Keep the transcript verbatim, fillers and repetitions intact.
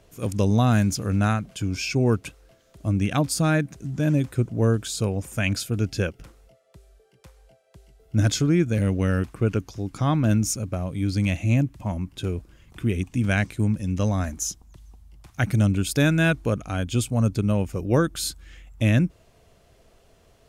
of the lines are not too short on the outside, then it could work, so thanks for the tip. Naturally, there were critical comments about using a hand pump to create the vacuum in the lines. I can understand that, but I just wanted to know if it works, and